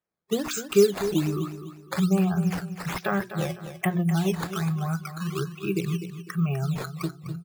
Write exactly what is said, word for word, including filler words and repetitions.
This gives you commands to start with and a nice framework of repeating commands quickly.